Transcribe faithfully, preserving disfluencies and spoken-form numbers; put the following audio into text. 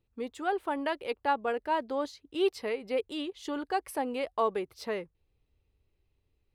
Mutual फंडक एकटा बड़का दोष ई छै जे ई शुल्कक सङ्गे अबैत छै।